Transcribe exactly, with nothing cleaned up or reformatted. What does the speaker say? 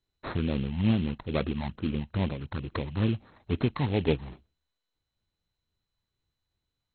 Phénomène mais probablement plus longtemps dans le cas de Corbel, était corroboré.